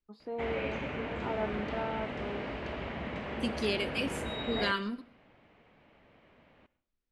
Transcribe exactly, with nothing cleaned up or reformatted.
no sé, hablar un rato. Si quieres, jugamos.